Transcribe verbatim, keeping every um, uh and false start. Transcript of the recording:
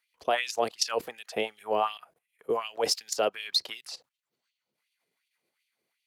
players like yourself in the team who are who are Western Suburbs kids?